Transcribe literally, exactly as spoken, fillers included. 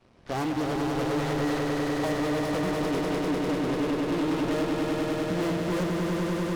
काम जो है